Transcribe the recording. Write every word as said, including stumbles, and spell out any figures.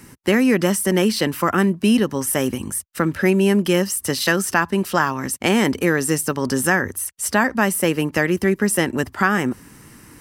They're your destination for unbeatable savings, from premium gifts to show-stopping flowers and irresistible desserts. Start by saving thirty-three percent with Prime